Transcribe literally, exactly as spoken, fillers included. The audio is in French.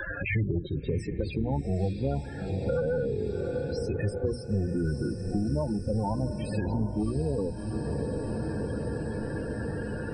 qui est assez passionnante. On voit bien euh, cette espèce de, de, de énorme panorama que tu sais,